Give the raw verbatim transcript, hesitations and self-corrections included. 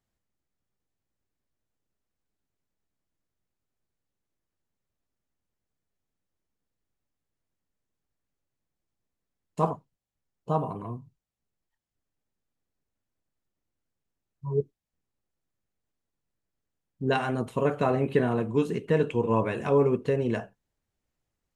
طبعا. طبعا اه. لا انا اتفرجت على يمكن على الجزء الثالث والرابع، الاول والثاني لا.